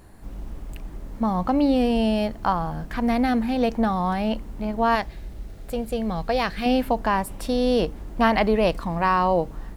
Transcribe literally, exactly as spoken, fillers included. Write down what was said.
หมอก็มีคำแนะนำให้เล็กน้อยเรียกว่าจริงๆหมอก็อยากให้โฟกัสที่งานอดิเรกของเรา